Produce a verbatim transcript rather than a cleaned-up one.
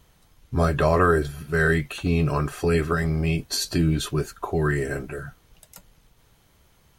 My daughter is very keen on flavoring meat stews with coriander.